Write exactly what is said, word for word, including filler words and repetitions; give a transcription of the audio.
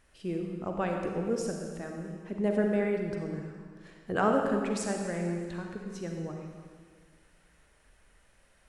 Hugh, albeit the oldest of the family, had never married until now, and all the countryside rang with talk of his young wife.